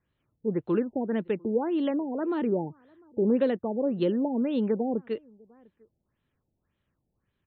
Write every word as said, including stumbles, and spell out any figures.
இது குளிர்சாதன பெட்டியா இல்லைன்னா அலமாரியா? துணிகளை தவிர எல்லாமே இங்கதான் இருக்கு.